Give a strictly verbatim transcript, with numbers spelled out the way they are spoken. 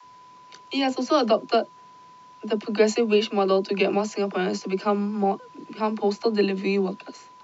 It has also adopted the progressive wage model to get more Singaporeans to become more become postal delivery workers.